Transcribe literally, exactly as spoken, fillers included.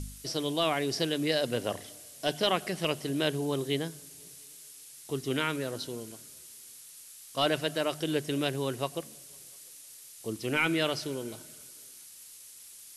صلى الله عليه وسلم: يا أبا ذر، أترى كثرة المال هو الغنى؟ قلت: نعم يا رسول الله. قال: فترى قلة المال هو الفقر؟ قلت: نعم يا رسول الله.